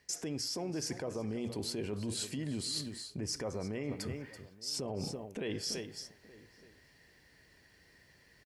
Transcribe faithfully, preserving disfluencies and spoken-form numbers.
extensão desse casamento, ou seja, dos filhos desse casamento, são três.